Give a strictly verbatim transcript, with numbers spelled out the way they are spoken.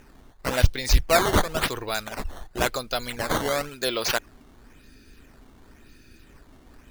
En las principales zonas urbanas, la contaminación de los